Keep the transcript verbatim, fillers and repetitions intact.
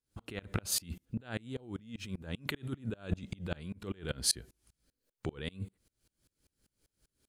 quer para si. Daí a origem da incredulidade e da intolerância. Porém,